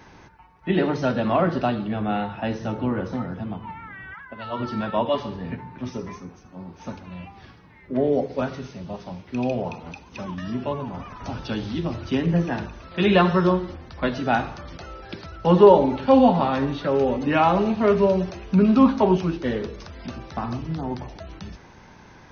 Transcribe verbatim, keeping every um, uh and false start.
你那会儿是要在猫儿去打疫苗吗？还是要狗儿要生二胎嘛？要带老婆去买包包是不是？不是不是不是，我是真的。我我要去社保上给我娃叫医保的嘛。啊，叫医保，简单噻，给你两分钟，快去办。包总，开个玩笑哦，两分钟门都考不出去。你放了我靠！